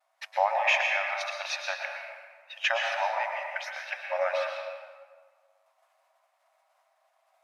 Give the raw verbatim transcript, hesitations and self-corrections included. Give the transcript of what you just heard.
Исполняющий обязанности председателя. Сейчас слово имеет представитель власти.